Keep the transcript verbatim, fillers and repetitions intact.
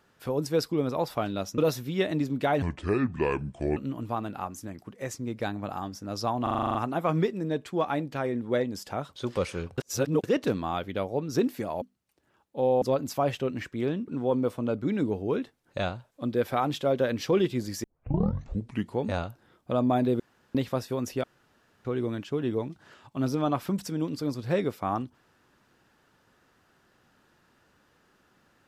Für uns wäre es cool, wenn wir es ausfallen lassen, sodass wir in diesem geilen Hotel bleiben konnten und waren dann abends in gut essen gegangen, waren abends in der Sauna, hatten einfach mitten in der Tour einen Teil Wellness-Tag. Super schön. Das dritte Mal wiederum sind wir auch und sollten zwei Stunden spielen und wurden wir von der Bühne geholt. Ja. Und der Veranstalter entschuldigte sich Publikum. Ja. Und dann meinte er nicht, was wir uns hier Entschuldigung, Entschuldigung. Und dann sind wir nach fünfzehn Minuten zu ins Hotel gefahren.